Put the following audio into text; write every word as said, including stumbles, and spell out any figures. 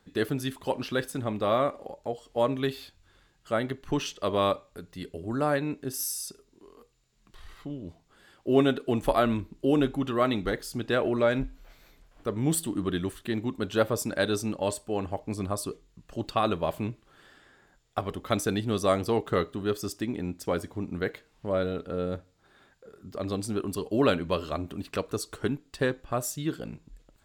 defensiv grottenschlecht sind, haben da auch ordentlich reingepusht, aber die O-Line ist puh, ohne und vor allem ohne gute Running Backs mit der O-Line, da musst du über die Luft gehen. Gut, mit Jefferson, Addison, Osborne, Hockenson hast du brutale Waffen, aber du kannst ja nicht nur sagen, so Kirk, du wirfst das Ding in zwei Sekunden weg, weil äh, ansonsten wird unsere O-Line überrannt und ich glaube, das könnte passieren.